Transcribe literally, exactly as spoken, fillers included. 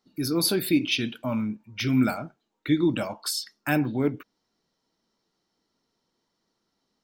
is also featured on Joomla, Google Docs, and WordPress.